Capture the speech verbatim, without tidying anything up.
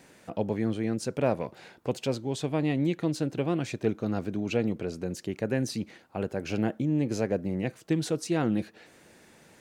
obowiązujące prawo. Podczas głosowania nie koncentrowano się tylko na wydłużeniu prezydenckiej kadencji, ale także na innych zagadnieniach, w tym socjalnych.